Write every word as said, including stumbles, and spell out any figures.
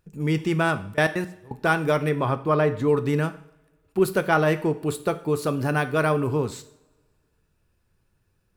मितिमा ब्यालेन्स भुक्तान गर्ने महत्त्वलाई जोड दिन पुस्तकालयको पुस्तकको सम्झना गराउनुहोस्।